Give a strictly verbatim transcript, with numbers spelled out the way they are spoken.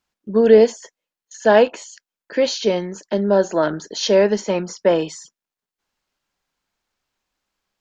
Buddhists, Sikhs, Christians and Muslims share the same space.